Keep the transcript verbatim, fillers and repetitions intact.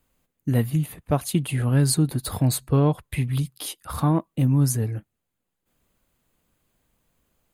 La ville fait partie du réseau de transports publics Rhin et Moselle.